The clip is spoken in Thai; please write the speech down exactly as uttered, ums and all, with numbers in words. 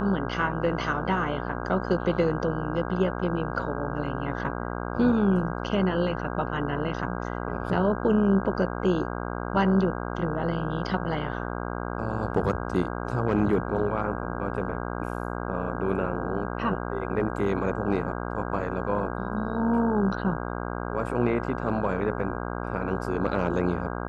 เหมือนทางเดินเท้าได้อะค่ะ ก็คือไปเดินตรงเรียบ ๆ ริม ๆ คลอง อะไรอย่างเงี้ยค่ะ อืม แค่นั้นเลยค่ะ ประมาณนั้นเลยค่ะ แล้วคุณปกติวันหยุด หรืออะไรอย่างงี้ ทำอะไรอะคะ? เอ่อ ปกติถ้าวันหยุดว่าง ๆ ผมก็จะแบบ เอ่อ ดูหนัง คฟั่งะ เพลง เล่นเกม อะไรพวกนี้ครับ ทั่วไป แล้วก็ อ๋อ ค่ะ แต่ว่าช่วงนี้ที่ทำบ่อยก็จะเป็นหาหนังสือมาอ่าน อะไรงี้ครับ